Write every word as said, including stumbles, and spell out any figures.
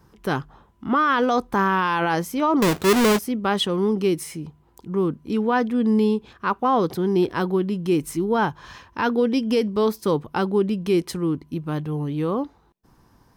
máa lọ tààrà sí ọ̀nà tó lọ sí Bashorun Gate Road. Iwájú ní apá ọ̀tún ní Agodi Gate wà. Agodi Gate bus stop, Agodi Gate Road, Ìbàdàn, Ọ̀yọ́.